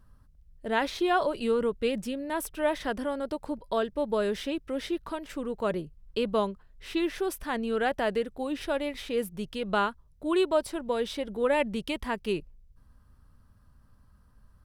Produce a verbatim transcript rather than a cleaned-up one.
Russia ও ইউরোপে জিমন্যাস্টরা সাধারণত খুব অল্প বয়সেই প্রশিক্ষণ শুরু করে এবং শীর্ষস্থানীয়রা তাদের কৈশোরের শেষ দিকে বা কুড়ি বছর বয়সের গোড়ার দিকে থাকে।